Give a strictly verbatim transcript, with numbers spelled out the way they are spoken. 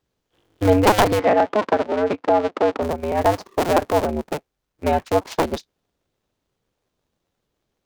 Mende amaierarako karbonorik gabeko ekonomiarantz jo beharko genuke, mehatxuak saihesteko.